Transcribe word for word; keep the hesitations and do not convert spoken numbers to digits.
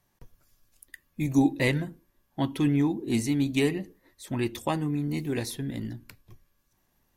Hugo M, Antonio et Zé Miguel sont les trois nominés de la semaine.